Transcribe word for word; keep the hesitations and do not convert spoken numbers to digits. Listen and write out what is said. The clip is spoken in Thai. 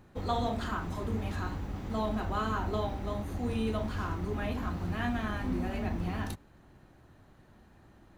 เราลองถามเขาดูไหมคะลองแบบว่าลองลองคุยลองถามดูไหมถามหัวหน้างานหรืออะไรแบบนี้